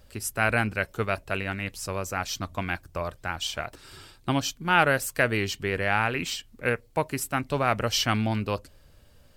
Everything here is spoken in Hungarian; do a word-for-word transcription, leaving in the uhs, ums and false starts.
Pakisztán rendre követeli a népszavazásnak a megtartását. Na most mára ez kevésbé reális. Pakisztán továbbra sem mondott